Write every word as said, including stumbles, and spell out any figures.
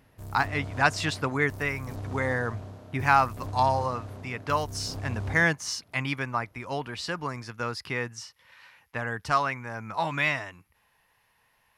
I, that's just the weird thing where you have all of the adults and the parents and even like the older siblings of those kids that are telling them, "Oh man,